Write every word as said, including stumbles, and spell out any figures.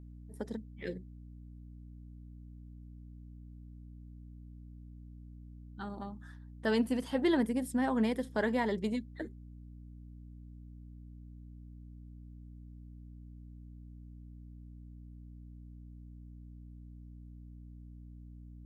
فترة كبيرة أوي. اه اه. طب انتي بتحبي لما تيجي تسمعي اغنية تتفرجي على الفيديو بتاعها؟